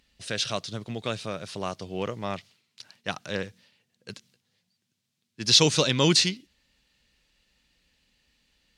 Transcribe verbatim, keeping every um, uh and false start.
vers gehad. Toen heb ik hem ook al even, even laten horen. Maar ja, uh, het, dit is zoveel emotie.